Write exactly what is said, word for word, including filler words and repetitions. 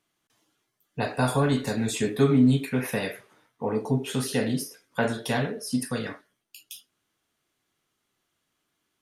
La parole est à Monsieur Dominique Lefebvre, pour le groupe socialiste, radical, citoyen.